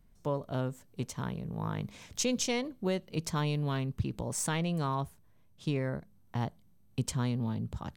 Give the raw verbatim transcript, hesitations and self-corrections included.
of Italian wine. Chin Chin with Italian Wine People, signing off here at Italian Wine Podcast.